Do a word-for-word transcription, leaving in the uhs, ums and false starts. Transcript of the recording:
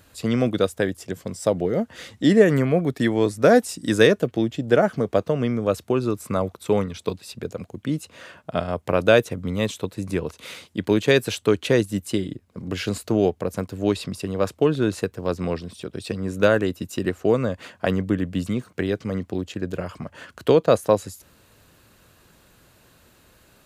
Они могут оставить телефон с собой, или они могут его сдать и за это получить драхмы, потом ими воспользоваться на аукционе, что-то себе там купить, продать, обменять, что-то сделать. И получается, что часть детей, большинство, процентов восемьдесят, они воспользовались этой возможностью, то есть они сдали эти телефоны, они были без них, при этом они получили драхмы. Кто-то остался с